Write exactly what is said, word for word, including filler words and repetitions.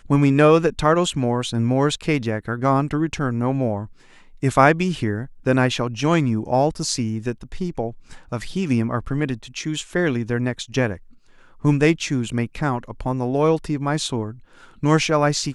When we know that Tardos Mors and Mors Kajak are gone to return no more, if I be here, then I shall join you all to see that the people of Helium are permitted to choose fairly their next Jeddak. Whom they choose may count upon the loyalty of my sword, nor shall I seek